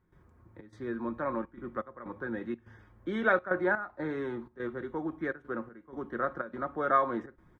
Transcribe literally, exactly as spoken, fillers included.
eh, se desmontaron el pico y placa para motos de Medellín. Y la alcaldía eh, de Federico Gutiérrez, bueno, Federico Gutiérrez a través de un apoderado me dice